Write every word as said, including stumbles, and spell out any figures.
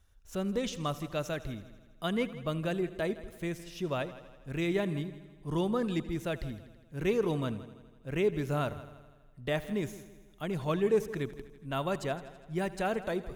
संदेश मासिकासाठी अनेक बंगाली टाइपफेसशिवाय रे यांनी रोमन लिपीसाठी रे रोमन, रे बिझार, डॅफ्निस आणि हॉलिडे स्क्रिप्ट नावाच्या ह्या चार टाइप